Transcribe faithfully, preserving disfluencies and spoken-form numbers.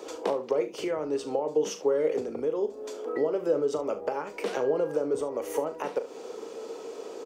are right here on this marble square in the middle. One of them is on the back and one of them is on the front at the